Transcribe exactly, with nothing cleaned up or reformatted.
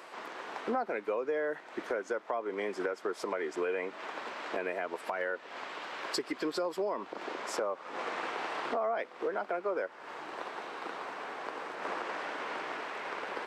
I'm not going to go there because that probably means that that's where somebody is living and they have a fire to keep themselves warm. So, all right, we're not going to go there.